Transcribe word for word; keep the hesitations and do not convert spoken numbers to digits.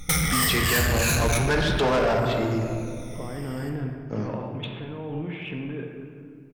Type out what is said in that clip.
Çeker var. Bunlar hiç dolar abi şey değil. Aynen aynen. altmış sene olmuş şimdi